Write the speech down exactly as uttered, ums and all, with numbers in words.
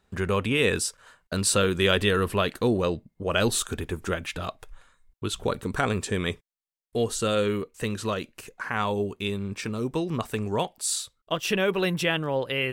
hundred odd years. And so the idea of like, oh, well, what else could it have dredged up was quite compelling to me. Also, things like how in Chernobyl nothing rots. Oh, Chernobyl in general is